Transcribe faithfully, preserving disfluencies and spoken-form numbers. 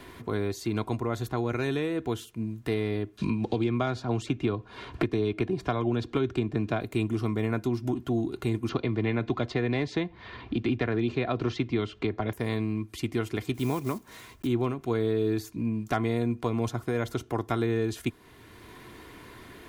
Pues si no compruebas esta U R L, pues te o bien vas a un sitio que te, que te instala algún exploit que intenta que incluso envenena tus tu, que incluso envenena tu caché D N S y te, y te redirige a otros sitios que parecen sitios legítimos, ¿no? Y bueno, pues también podemos acceder a estos portales ficticios